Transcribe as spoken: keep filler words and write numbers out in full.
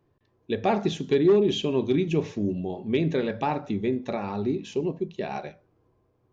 Le parti superiori sono grigio fumo, mentre le parti ventrali sono più chiare.